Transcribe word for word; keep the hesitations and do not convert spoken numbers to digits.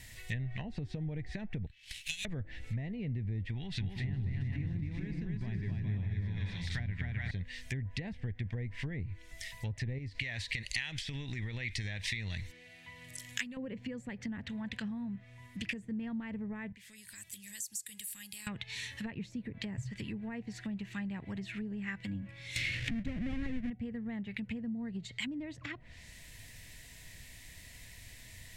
and also somewhat acceptable. However, many individuals and families feel imprisoned by their creditors, and they're desperate to break free. Well, today's guest can absolutely relate to that feeling. I know what it feels like to not to want to go home, because the mail might have arrived before you got there, and your husband's going to find out about your secret debts, or that your wife is going to find out what is really happening. And you don't know how you're going to pay the rent, or can pay the mortgage. I mean, there's ab-